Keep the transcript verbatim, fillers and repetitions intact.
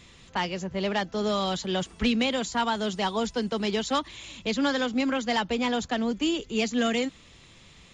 que se celebra todos los primeros sábados de agosto en Tomelloso. Es uno de los miembros de la Peña Los Canuti y es Lorenzo